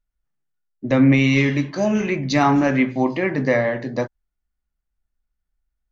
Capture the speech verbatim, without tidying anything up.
The medical examiner reported that the